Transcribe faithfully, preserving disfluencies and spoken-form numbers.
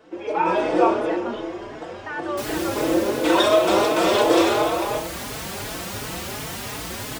大家都看到。